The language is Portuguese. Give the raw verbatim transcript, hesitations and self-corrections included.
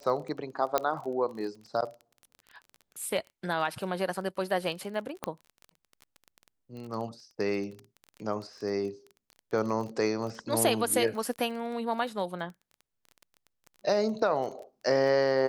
que brincava na rua mesmo, sabe? Cê- Não, acho que uma geração depois da gente ainda brincou. Não sei, não sei. Eu não tenho, Não sei, não você, via. você tem um irmão mais novo, né? É, então, é,